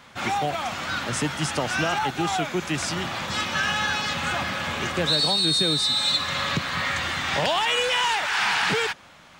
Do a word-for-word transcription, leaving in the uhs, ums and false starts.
qui prend à cette distance-là. Et de ce côté-ci, Casagrande le sait aussi. Oh, il y est!